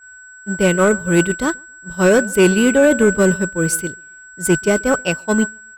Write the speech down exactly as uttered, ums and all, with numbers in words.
ডেনৰ ভৰি দুটা ভয়ত জেলিৰ দৰে দুৰ্বল হৈ পৰিছিল যেতিয়া তেওঁ এশ মিটাৰ